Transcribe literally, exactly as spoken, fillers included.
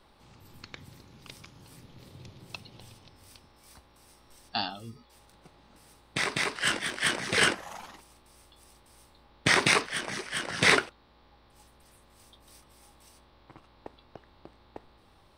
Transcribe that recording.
À ừ.